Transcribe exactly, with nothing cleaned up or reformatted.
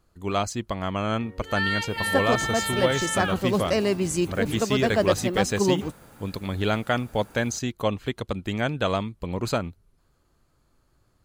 regulasi pengamanan pertandingan sepak bola sesuai standar FIFA, merevisi regulasi P S S I untuk menghilangkan potensi konflik kepentingan dalam pengurusan.